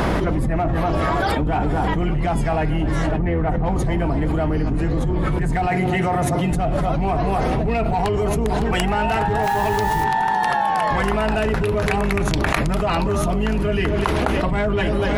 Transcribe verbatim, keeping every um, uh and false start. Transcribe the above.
विषयमा एउटा एउटा टोल विकासका लागि कुनै एउटा ठाउँ छैन भन्ने कुरा मैले बुझेको छु। त्यसका लागि के गर्न सकिन्छ म म पूर्ण पहल गर्छु, म इमानदारपूर्वक पहल गर्छु, म इमानदारीपूर्वक काम गर्छु। हुन त हाम्रो संयन्त्रले तपाईहरुलाई